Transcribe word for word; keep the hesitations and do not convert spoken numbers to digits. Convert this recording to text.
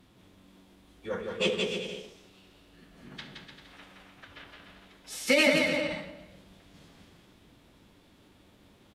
You're hit. Sin.